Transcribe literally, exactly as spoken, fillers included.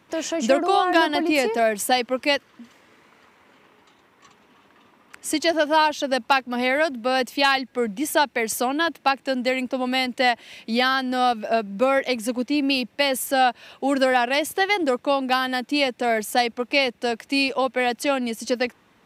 të shoqëruar. Ndërkohë nga ana tjetër, sa i përket Si që të thash edhe pak më herët, bëhet fjalë për disa personat, paktën deri në këtë momente janë bërë ekzekutimi i pesë urdhër arresteve, ndërkohë nga ana tjetër, sa i përket këtij operacioni, siç e